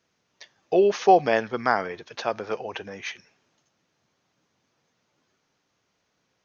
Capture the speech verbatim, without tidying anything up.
All four men were married at the time of their ordination.